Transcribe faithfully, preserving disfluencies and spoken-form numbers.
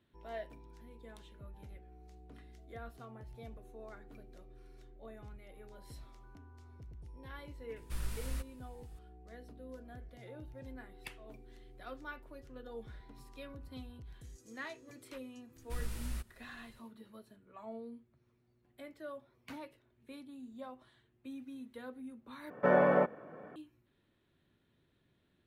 But I think y'all should go get it. Y'all saw my skin before I put the oil on there. It was nice. It didn't leave no residue or nothing. It was really nice. So that was my quick little skin routine, night routine for you guys. Hope this wasn't long. Until next video, B B W Barbie.